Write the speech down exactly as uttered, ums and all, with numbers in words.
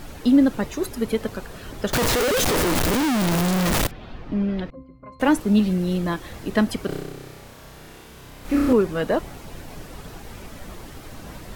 именно почувствовать это как... Потому что это что пространство нелинейно, и там типа... пируемое, да?